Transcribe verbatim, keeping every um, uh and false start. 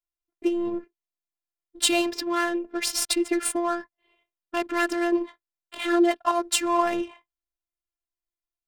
Being James one, verses two through four. My brethren, count it all joy